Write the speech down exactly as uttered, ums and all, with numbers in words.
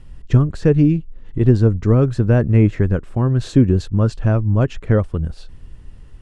"Junk," said he, "it is of drugs of that nature that pharmaceutists must have much carefulness."